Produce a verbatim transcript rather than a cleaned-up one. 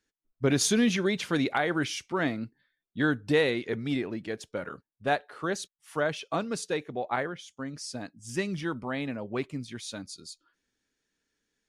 But as soon as you reach for the Irish Spring, your day immediately gets better. That crisp, fresh, unmistakable Irish Spring scent zings your brain and awakens your senses.